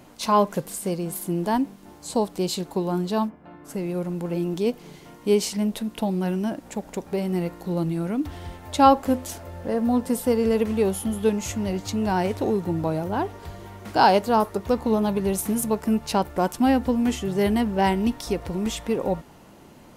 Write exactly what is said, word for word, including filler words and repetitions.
Çalkıt serisinden soft yeşil kullanacağım. Seviyorum bu rengi. Yeşilin tüm tonlarını çok çok beğenerek kullanıyorum. Çalkıt ve multi serileri biliyorsunuz dönüşümler için gayet uygun boyalar. Gayet rahatlıkla kullanabilirsiniz. Bakın çatlatma yapılmış, üzerine vernik yapılmış bir obje.